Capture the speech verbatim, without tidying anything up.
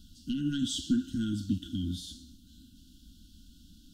I write sprint cars because